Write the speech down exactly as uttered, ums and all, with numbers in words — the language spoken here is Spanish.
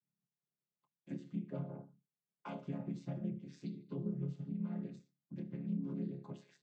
Explicaba a que a pesar de que sí, todos los animales, dependiendo del ecosistema,